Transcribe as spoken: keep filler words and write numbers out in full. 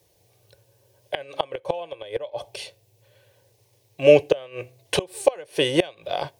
än amerikanerna i Irak mot en tuffare fiende